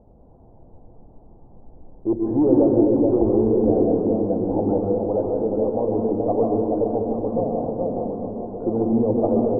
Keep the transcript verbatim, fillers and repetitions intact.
Et puis elle a été donnée à la grand-mère pour la sienne, vraiment des paroles extrêmement puissantes que l'on dit en pareil